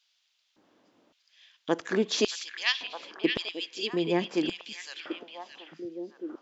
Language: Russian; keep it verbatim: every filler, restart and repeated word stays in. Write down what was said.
отключи себя и переведи меня телевизор